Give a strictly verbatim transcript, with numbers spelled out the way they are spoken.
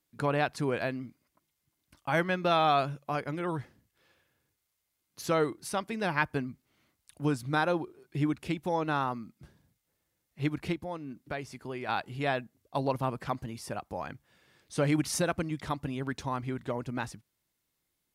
got out to it. And I remember I, I'm going to... Re- so something that happened was Matto, he would keep on... Um, he would keep on basically... Uh, he had a lot of other companies set up by him. So he would set up a new company every time he would go into massive